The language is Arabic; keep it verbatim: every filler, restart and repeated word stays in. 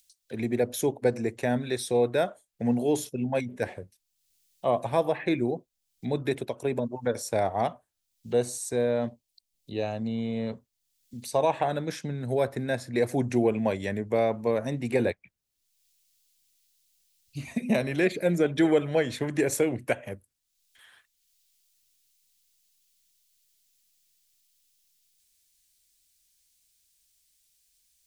اللي بيلبسوك بدلة كاملة سوداء ومنغوص في المي تحت. اه هذا حلو، مدته تقريبا ربع ساعة بس. آه يعني بصراحة أنا مش من هواة الناس اللي أفوت جوا المي، يعني ب... ب... عندي قلق. يعني ليش أنزل جوا المي؟ شو بدي أسوي تحت؟